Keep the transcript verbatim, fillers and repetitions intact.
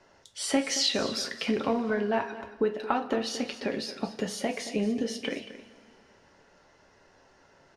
Sex shows can overlap with other sectors of the sex industry.